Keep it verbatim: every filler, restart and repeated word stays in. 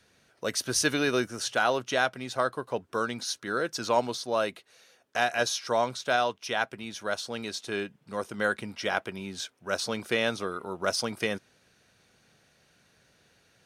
like specifically like the style of Japanese hardcore called Burning Spirits is almost like a- as strong style Japanese wrestling is to North American Japanese wrestling fans or, or wrestling fans.